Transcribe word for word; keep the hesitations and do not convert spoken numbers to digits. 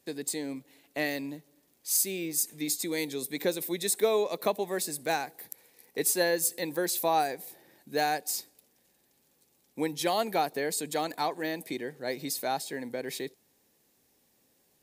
to the tomb and sees these two angels. Because if we just go a couple verses back, it says in verse five that when John got there, so John outran Peter, right? He's faster and in better shape.